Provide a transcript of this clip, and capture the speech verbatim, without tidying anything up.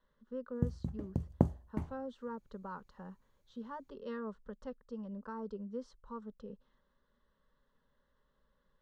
vigorous youth, her furs wrapped about her. She had the air of protecting and guiding this poverty